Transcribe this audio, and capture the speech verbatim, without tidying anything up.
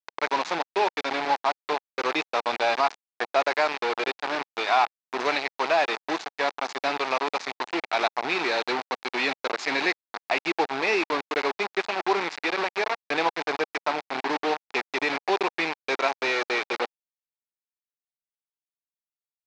reconocemos todos que tenemos actos terroristas donde además se está atacando derechamente a furgones escolares, buses que van transitando en la ruta cinco sur, a la familia de un constituyente recién electo, a equipos médicos en Curacautín, que eso no ocurre ni siquiera en la guerra. Tenemos que entender que estamos con grupos que, que tienen otro fin detrás de, de, de